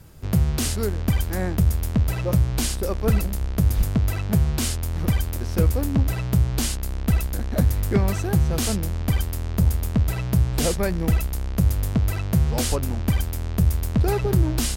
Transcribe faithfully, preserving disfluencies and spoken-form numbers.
Good. Eh. Ba, siapa non? Siapa non? Comment ça? Ça n'a pas de nom. Ça n'a pas de nom. Ça n'a pas de nom. Ça n'a pas de nom.